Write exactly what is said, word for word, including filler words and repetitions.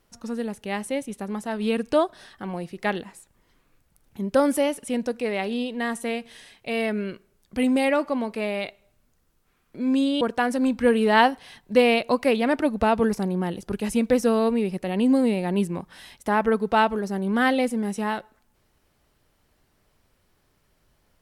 cosas de las que haces y estás más abierto a modificarlas. Entonces, siento que de ahí nace, eh, primero como que mi importancia, mi prioridad de, ok, ya me preocupaba por los animales, porque así empezó mi vegetarianismo y mi veganismo. Estaba preocupada por los animales y me hacía